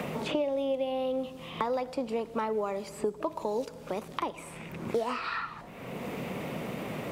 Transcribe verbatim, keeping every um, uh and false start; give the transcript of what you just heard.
cheerleading. I like to drink my water super cold with ice. Yeah.